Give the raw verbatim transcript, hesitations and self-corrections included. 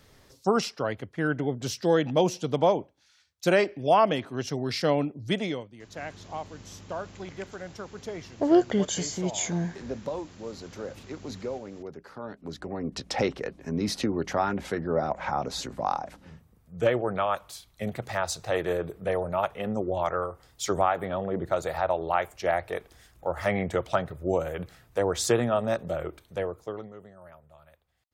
First strike appeared to have destroyed most of the boat. Today, lawmakers who were shown video of the attacks offered starkly different interpretations. Выключи свечу. The boat was adrift. It was going where the current was going to take it, and these two were trying to figure out how to survive. They were not incapacitated. They were not in the water, surviving only because they had a life jacket or hanging to a plank of wood. They were sitting on that boat. They were clearly moving around.